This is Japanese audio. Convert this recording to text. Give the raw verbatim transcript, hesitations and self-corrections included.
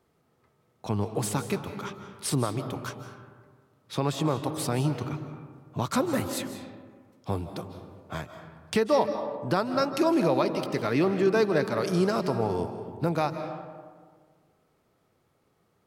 このお酒とかつまみとかその島の特産品とか分かんないんですよ本当。はいけどだんだん興味が湧いてきてからよんじゅう代ぐらいからいいなと思う。なんか